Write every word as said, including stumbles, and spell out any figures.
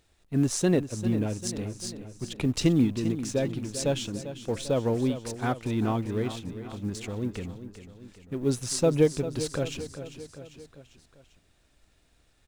In the Senate of the United States, which continued in executive session for several weeks after the inauguration of Mister Lincoln, it was the subject of discussion.